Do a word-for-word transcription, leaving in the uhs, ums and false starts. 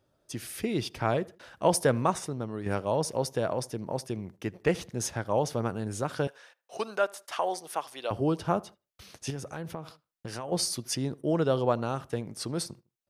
die Fähigkeit, aus der Muscle Memory heraus, aus, der, aus, dem, aus dem Gedächtnis heraus, weil man eine Sache hunderttausendfach wiederholt hat, sich das einfach rauszuziehen, ohne darüber nachdenken zu müssen.